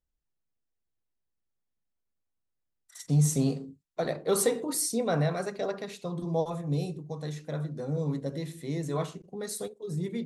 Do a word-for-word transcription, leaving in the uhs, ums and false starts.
Sim, sim. Olha, eu sei por cima, né? Mas aquela questão do movimento contra a escravidão e da defesa, eu acho que começou, inclusive,